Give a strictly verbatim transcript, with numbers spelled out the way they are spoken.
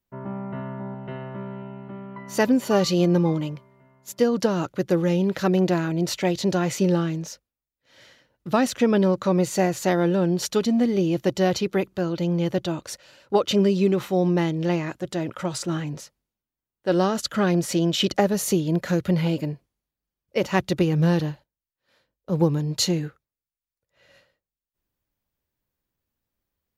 seven thirty in the morning, still dark with the rain coming down in straight and icy lines. Vice-Criminal Commissaire Sarah Lund stood in the lee of the dirty brick building near the docks, watching the uniformed men lay out the don't cross lines. The last crime scene she'd ever see in Copenhagen. It had to be a murder. A woman, too.